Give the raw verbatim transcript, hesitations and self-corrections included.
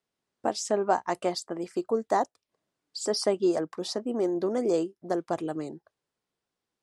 Per salvar aquesta dificultat, se seguí el procediment d'una llei del Parlament.